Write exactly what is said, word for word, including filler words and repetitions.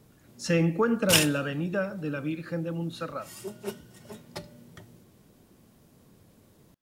Se encuentra en la avenida de la Virgen de Montserrat.